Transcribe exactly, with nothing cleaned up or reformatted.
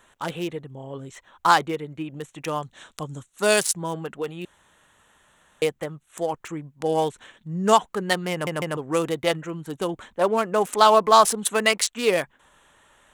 I hated him always. I did indeed, Mister John, from the first moment when he at them fortry balls, knocking them in, in, in the rhododendrons as though there weren't no flower blossoms for next year.